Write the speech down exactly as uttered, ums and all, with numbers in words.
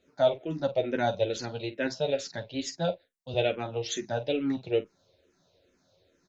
El càlcul dependrà de les habilitats de l'escaquista o de la velocitat del microemparellador.